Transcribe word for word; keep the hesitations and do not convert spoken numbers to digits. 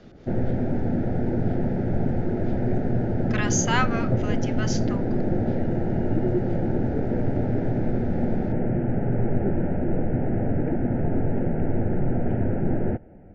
Красава, Владивосток.